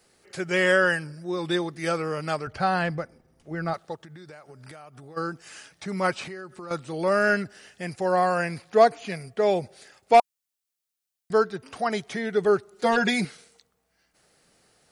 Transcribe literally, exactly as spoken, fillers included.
to there, and we'll deal with the other another time, but we're not supposed to do that with God's Word. Too much here for us to learn and for our instruction. So, verse twenty-two to verse thirty.